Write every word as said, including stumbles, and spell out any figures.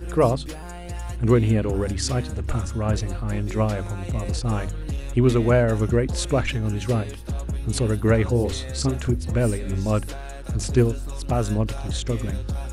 grass, and when he had already sighted the path rising high and dry upon the farther side, he was aware of a great splashing on his right, and saw a grey horse sunk to its belly in the mud and still spasmodically struggling.